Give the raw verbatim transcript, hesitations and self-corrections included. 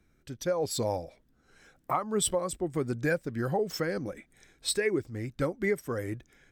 to tell Saul, "I'm responsible for the death of your whole family. Stay with me. Don't be afraid.